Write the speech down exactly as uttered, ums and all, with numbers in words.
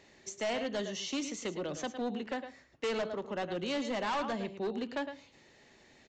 Ministério da Justiça e Segurança Pública, pela Procuradoria-Geral da República